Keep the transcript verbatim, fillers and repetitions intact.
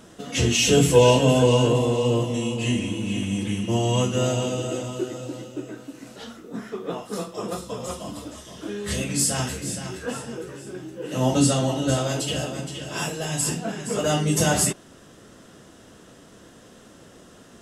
که شفا میگیری مادر. خیلی سخت. امام زمان دعوت کرد، هر لحظه آدم میترسید.